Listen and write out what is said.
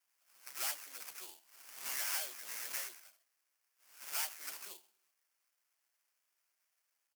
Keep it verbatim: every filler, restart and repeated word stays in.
Laat je me toe in je huis en in je leven. Laat je me toe.